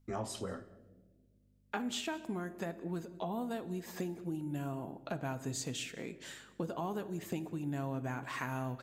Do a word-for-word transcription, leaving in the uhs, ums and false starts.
elsewhere. I'm shocked, Mark, that with all that we think we know about this history, with all that we think we know about how